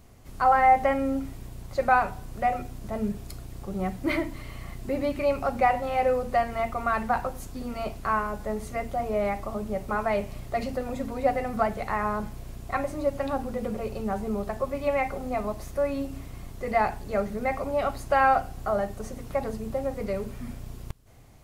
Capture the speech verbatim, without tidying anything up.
Ale ten třeba den, ten, kurně, bé bé cream od Garnieru, ten jako má dva odstíny a ten světle je jako hodně tmavý, takže ten můžu používat jenom v létě a já, já myslím, že tenhle bude dobrý i na zimu. Tak uvidím, jak u mě obstojí, teda já už vím, jak u mě obstál, ale to se teďka dozvíte ve videu.